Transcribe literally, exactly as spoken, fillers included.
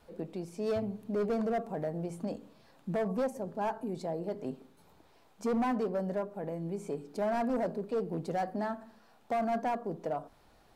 deputy CM Devendra ફડણવીસની ભવ્ય સભા યોજાઈ હતી, જેમાં દેવેન્દ્ર ફડણવીસે જણાવ્યું હતું કે ગુજરાતના પનોતા પુત્ર